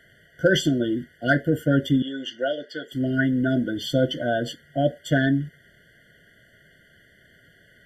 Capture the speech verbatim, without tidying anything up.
Personally, I prefer to use relative line numbers such as up ten,